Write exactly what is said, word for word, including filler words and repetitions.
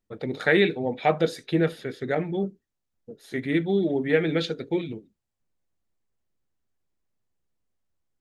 انت متخيل هو محضر سكينه في في جنبه، في جيبه، وبيعمل المشهد ده كله.